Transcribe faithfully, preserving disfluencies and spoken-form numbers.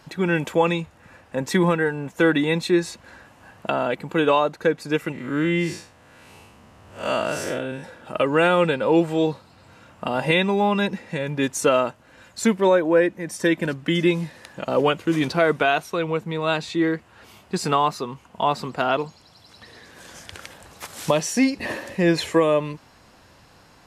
two hundred twenty and two hundred thirty inches. Uh, I can put it all types of different degrees. Uh, a round and oval uh, handle on it, and it's uh, super lightweight. It's taken a beating. I uh, went through the entire bass lane with me last year. Just an awesome, awesome paddle. My seat is from